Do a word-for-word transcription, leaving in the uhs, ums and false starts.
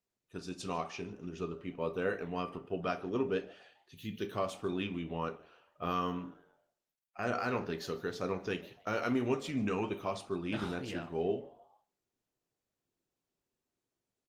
because it's an auction and there's other people out there, and we'll have to pull back a little bit to keep the cost per lead we want. Um, I, I don't think so, Chris. I don't think, I, I mean, once you know the cost per lead and that's yeah. your goal,